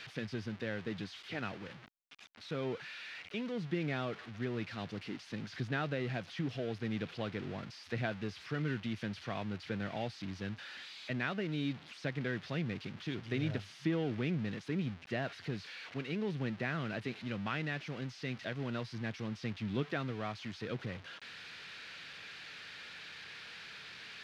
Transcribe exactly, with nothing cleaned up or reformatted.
offense isn't there, they just cannot win. So Ingles being out really complicates things because now they have two holes they need to plug at once. They have this perimeter defense problem that's been there all season, and now they need secondary playmaking too. They yeah. need to fill wing minutes. They need depth because when Ingles went down, I think, you know, my natural instinct, everyone else's natural instinct, you look down the roster, you say, okay,